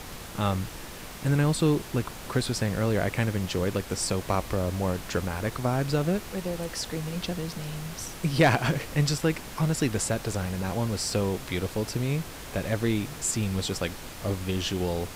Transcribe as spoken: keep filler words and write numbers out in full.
Um, and then I also, like Chris was saying earlier, I kind of enjoyed like the soap opera, more dramatic vibes of it. Where they're like screaming each other's names. Yeah, and just like, honestly, the set design in that one was so beautiful to me that every scene was just like a visual